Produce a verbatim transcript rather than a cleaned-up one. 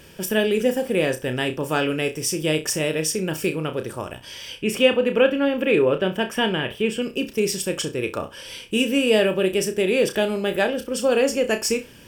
Αυστραλοί δεν θα χρειάζεται να υποβάλουν αίτηση για εξαίρεση να φύγουν από τη χώρα. Ισχύει από την πρώτη Νοεμβρίου, όταν θα ξανααρχίσουν οι πτήσεις στο εξωτερικό. Ήδη οι αεροπορικές εταιρείες κάνουν μεγάλες προσφορές για ταξί